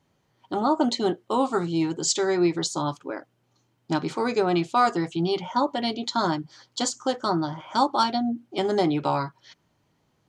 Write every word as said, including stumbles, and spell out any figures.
and welcome to an overview of the StoryWeaver software. Now before we go any farther, if you need help at any time, just click on the Help item in the menu bar